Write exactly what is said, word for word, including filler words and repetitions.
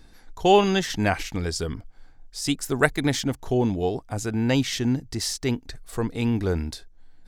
Cornish nationalism seeks the recognition of Cornwall as a nation distinct from England.